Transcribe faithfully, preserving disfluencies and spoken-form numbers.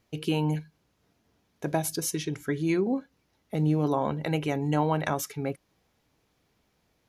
making the best decision for you and you alone. And again, no one else can make